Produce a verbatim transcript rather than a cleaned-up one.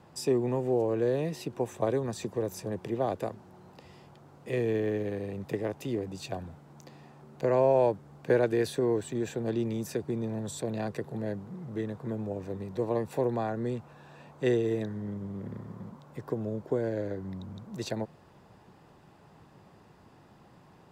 Se uno vuole si può fare un'assicurazione privata, eh, integrativa diciamo, però per adesso io sono all'inizio quindi non so neanche come, bene come muovermi, dovrò informarmi e, e comunque diciamo